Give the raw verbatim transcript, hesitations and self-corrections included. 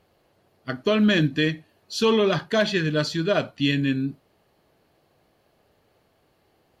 Actualmente, solo las calles de la ciudad tienen